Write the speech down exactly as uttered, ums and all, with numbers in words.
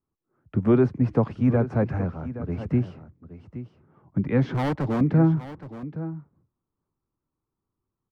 Du würdest mich doch jederzeit heiraten, richtig? Und er schaute runter